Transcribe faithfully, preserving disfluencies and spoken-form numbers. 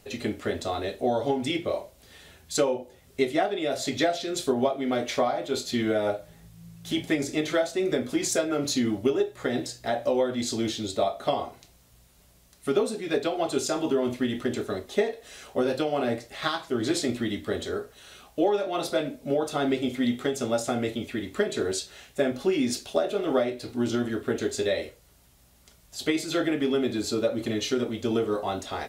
that you can print on it, or Home Depot. So if you have any uh, suggestions for what we might try just to uh, keep things interesting, then please send them to willitprint at O R D solutions dot com. For those of you that don't want to assemble their own three D printer from a kit, or that don't want to hack their existing three D printer, or that want to spend more time making three D prints and less time making three D printers, then please pledge on the right to reserve your printer today. Spaces are going to be limited so that we can ensure that we deliver on time.